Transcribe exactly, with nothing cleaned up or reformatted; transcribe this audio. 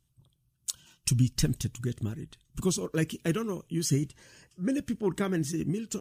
to be tempted to get married. Because like, I don't know, you said, many people would come and say, Milton,